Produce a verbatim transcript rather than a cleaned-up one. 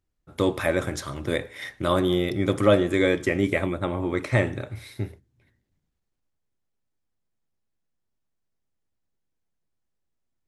都排得很长队，然后你你都不知道你这个简历给他们，他们会不会看着？